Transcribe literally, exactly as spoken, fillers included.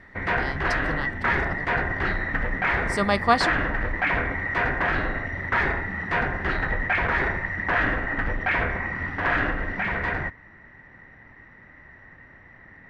and to connect with other people. So my question...